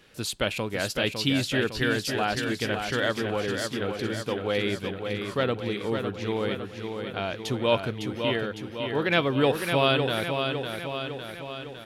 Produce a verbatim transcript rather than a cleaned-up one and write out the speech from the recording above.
the special guest. The special I teased guest. your appearance teased last week, and I'm sure everyone is, you know, doing the wave and incredibly overjoyed uh, to welcome you here. We're going to have a real fun, uh, fun, uh, fun, uh, fun